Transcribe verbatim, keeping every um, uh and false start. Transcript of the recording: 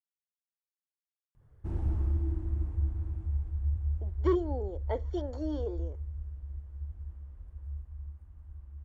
Дынни, офигели!